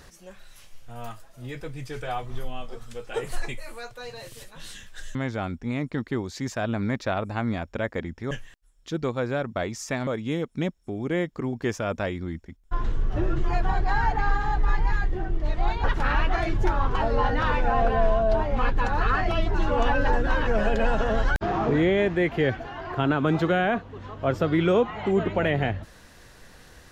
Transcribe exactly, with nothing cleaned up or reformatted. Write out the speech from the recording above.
हाँ ये तो खींचे थे आप जो वहाँ पे बताए थे बता ही रहे थे ना। मैं जानती हैं क्योंकि उसी साल हमने चार धाम यात्रा करी थी जो दो हज़ार बाईस से हम और ये अपने पूरे क्रू के साथ आई हुई थी। ये देखिए खाना बन चुका है और सभी लोग टूट पड़े हैं।